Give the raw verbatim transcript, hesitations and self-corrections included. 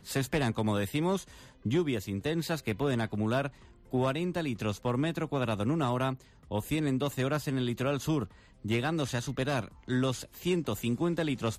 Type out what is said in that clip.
Se esperan, como decimos, lluvias intensas que pueden acumular cuarenta litros por metro cuadrado en una hora o cien en doce horas en el litoral sur, llegándose a superar los ciento cincuenta litros